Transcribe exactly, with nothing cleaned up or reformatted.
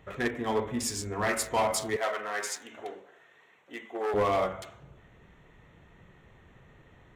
connecting all the pieces in the right spot so we have a nice equal, equal uh,